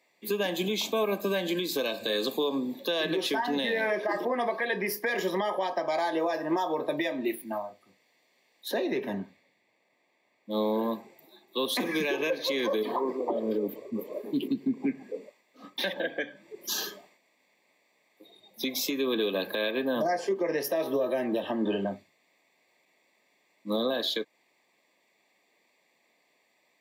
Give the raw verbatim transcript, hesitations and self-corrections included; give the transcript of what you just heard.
ته د انجلي شپه ورته د انجلي سره اخته زه خو ته لږ شفت نه کاکونه به کله ډسپیر شو زما خواته به رالې وادي ما به ورته بیا هم لیف نه ورکړ صحیح دی که نه نو غوث برادر چیرې دی څنګه سي دی ولې ولا کارې نه دا شکر دی ستاسو دعاګانې دي الحمدلله نه لا شکر